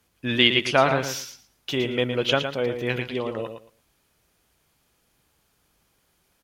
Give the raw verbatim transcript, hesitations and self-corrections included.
Li deklaras, ke memloĝantoj de regiono